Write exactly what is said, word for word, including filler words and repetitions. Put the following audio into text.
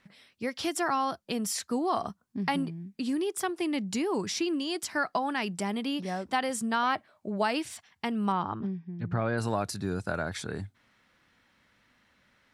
Your kids are all in school mm-hmm. and you need something to do. She needs her own identity yep. that is not wife and mom. Mm-hmm. It probably has a lot to do with that, actually.